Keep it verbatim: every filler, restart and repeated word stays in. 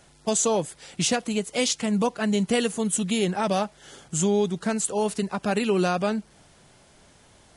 Pass auf, ich hatte jetzt echt keinen Bock, an den Telefon zu gehen, aber so, du kannst auch auf den Apparillo labern.